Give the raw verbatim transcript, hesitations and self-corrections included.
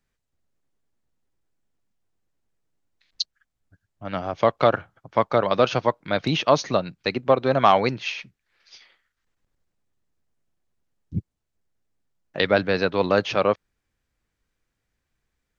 انا هفكر هفكر ما اقدرش افكر، ما فيش اصلا، انت جيت برضو هنا مع ونش. هيبقى قلبي يا زياد، والله اتشرفت.